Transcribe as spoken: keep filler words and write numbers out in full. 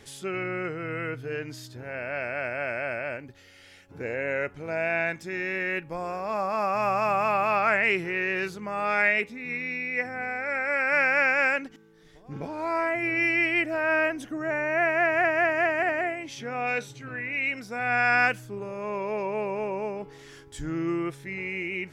servants stand, there planted by his mighty hand, by Eden's gracious streams that flow to feed